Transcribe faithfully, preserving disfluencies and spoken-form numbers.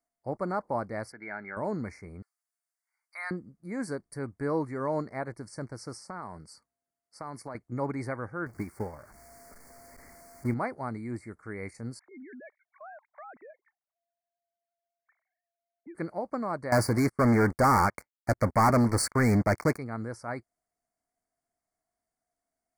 Open up Audacity on your own machine and use it to build your own additive synthesis sounds. Sounds like nobody's ever heard before. You might want to use your creations in your next project. You can open Audacity from your dock at the bottom of the screen by clicking on this icon.